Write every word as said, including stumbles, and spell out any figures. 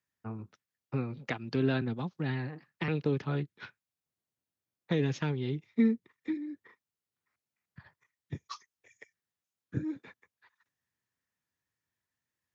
Ừm, ừm, cầm tôi lên rồi bóc ra ăn tôi thôi. Hay là sao vậy?